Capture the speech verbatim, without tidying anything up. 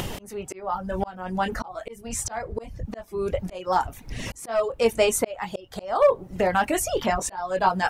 things we do on the one-on-one call is we start with the food they love. So if they say, I hate kale, they're not going to see kale salad on that